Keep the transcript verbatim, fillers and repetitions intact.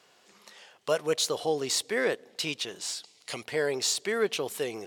but which the Holy Spirit teaches, comparing spiritual things